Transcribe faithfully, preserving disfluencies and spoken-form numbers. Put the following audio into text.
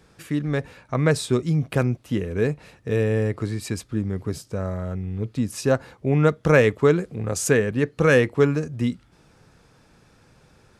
Il film ha messo in cantiere, eh, così si esprime questa notizia, un prequel, una serie prequel di